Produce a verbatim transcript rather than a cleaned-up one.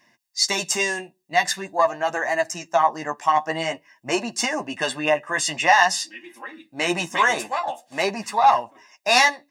Stay tuned. Next week, we'll have another N F T thought leader popping in. Maybe two, because we had Chris and Jess. Maybe three. Maybe three. Maybe twelve. Maybe twelve. And